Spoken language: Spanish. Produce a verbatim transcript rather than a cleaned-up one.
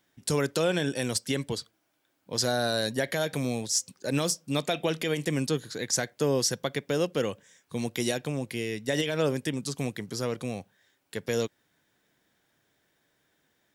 Sobre todo en, el, en los tiempos. O sea, ya cada como... No, no tal cual que veinte minutos exacto sepa qué pedo, pero como que ya como que... Ya llegando a los veinte minutos como que empieza a ver como qué pedo.